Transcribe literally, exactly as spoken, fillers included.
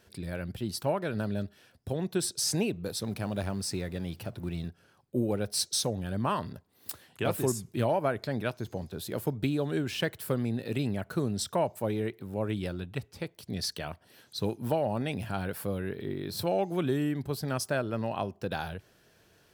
ytterligare en pristagare, nämligen Pontus Snibb, som kammade hem segern i kategorin Årets sångare man. Grattis. Jag får, ja, verkligen grattis Pontus. Jag får be om ursäkt för min ringa kunskap vad, är, vad det gäller det tekniska. Så varning här för svag volym på sina ställen och allt det där.